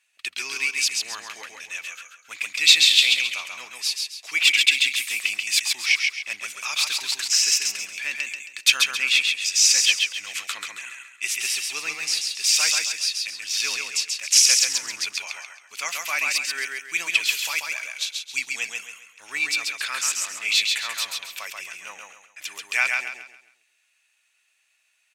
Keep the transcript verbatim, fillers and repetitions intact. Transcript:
Debility is more important than ever. When conditions change without notice, quick strategic thinking is crucial, and with obstacles consistently impending, determination is essential in overcoming them. It's this willingness, decisiveness, and resilience that sets Marines apart. With our fighting spirit, we don't just fight battles, we win them. Marines are the constant our nation counts on to fight the unknown, and through adaptable